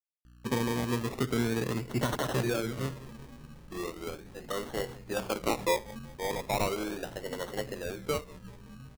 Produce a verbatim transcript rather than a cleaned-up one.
Entonces, quiero hacer caso, toda la cara de las recomendaciones que le he dicho.